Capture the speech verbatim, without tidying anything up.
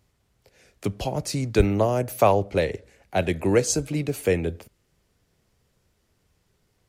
The party denied foul play and aggressively defended